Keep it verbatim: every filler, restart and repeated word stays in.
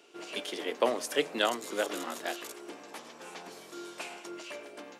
et qu'il répond aux strictes normes gouvernementales.